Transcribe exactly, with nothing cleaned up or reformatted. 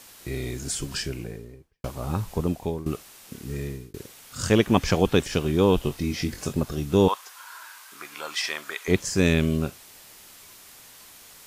זה סוג של פשרה. קודם כל, חלק מהפשרות האפשריות, אותי אישית קצת מטרידות, בגלל שהן בעצם